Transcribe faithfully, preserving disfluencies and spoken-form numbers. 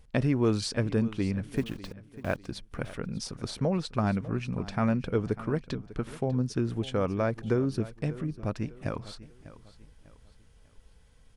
Eddie was evidently in a fidget at this preference of the smallest line of original talent over the corrective performances which are like those of everybody else.